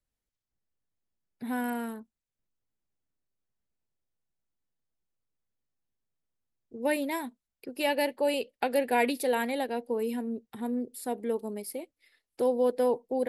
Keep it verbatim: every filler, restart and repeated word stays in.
हाँ वही ना। क्योंकि अगर कोई अगर गाड़ी चलाने लगा कोई हम हम सब लोगों में से, तो वो तो पूरा